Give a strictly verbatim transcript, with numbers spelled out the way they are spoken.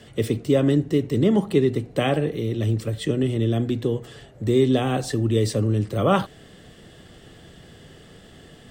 Efectivamente, tenemos que detectar eh, las infracciones en el ámbito de la seguridad y salud en el trabajo.